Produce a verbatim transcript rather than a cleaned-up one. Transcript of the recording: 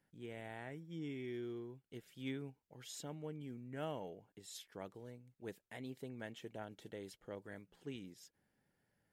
Yeah, you. If you or someone you know is struggling with anything mentioned on today's program, please